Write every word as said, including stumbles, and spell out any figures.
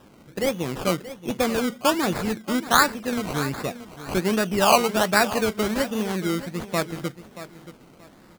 presenças e também como agir em caso de emergência. Segundo a bióloga da Diretoria do Meio Ambiente do Esporte do